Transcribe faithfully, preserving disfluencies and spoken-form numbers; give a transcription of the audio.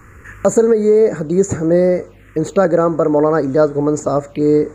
असल में ये हदीस हमें इंस्टाग्राम पर मौलाना इलियास गुमन साहब के